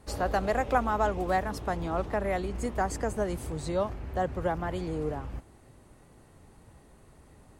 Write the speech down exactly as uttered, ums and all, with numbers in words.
També reclamava al govern espanyol que realitzi tasques de difusió del programari lliure.